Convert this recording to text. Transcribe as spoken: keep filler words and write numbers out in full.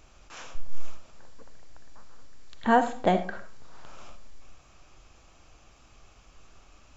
aztec